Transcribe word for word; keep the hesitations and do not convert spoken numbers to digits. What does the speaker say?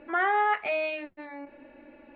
Más en